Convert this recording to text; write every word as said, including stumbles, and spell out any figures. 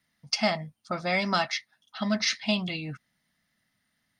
ten. For very much. How much pain do you feel?